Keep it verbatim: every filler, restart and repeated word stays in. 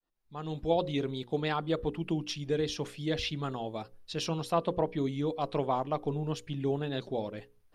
Ma non può dirmi come abbia potuto uccidere Sofia Scimanova, se sono stato proprio io a trovarla con uno spillone nel cuore.